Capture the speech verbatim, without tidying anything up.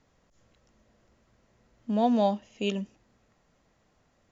момо фильм